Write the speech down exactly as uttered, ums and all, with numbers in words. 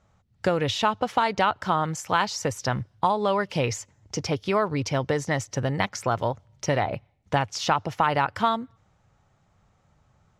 Go to shopify.com slash system, all lowercase, to take your retail business to the next level today. That's shopify dot com.